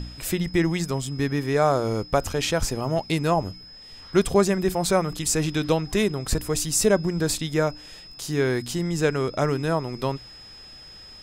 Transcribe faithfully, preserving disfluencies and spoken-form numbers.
Felipe Luis dans une B B V A euh, pas très chère, c'est vraiment énorme. Le troisième défenseur, donc il s'agit de Dante, donc cette fois-ci c'est la Bundesliga qui, euh, qui est mise à l'honneur, donc Dante